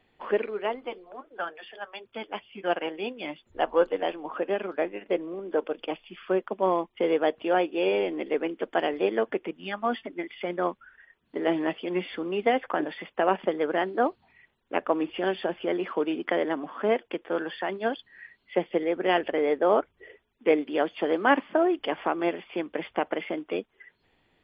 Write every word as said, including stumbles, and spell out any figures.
mujer rural del mundo, no solamente las ciudadrealeñas, la voz de las mujeres rurales del mundo, porque así fue como se debatió ayer en el evento paralelo que teníamos en el seno de las Naciones Unidas cuando se estaba celebrando la Comisión Social y Jurídica de la Mujer, que todos los años se celebra alrededor del día ocho de marzo y que AFAMER siempre está presente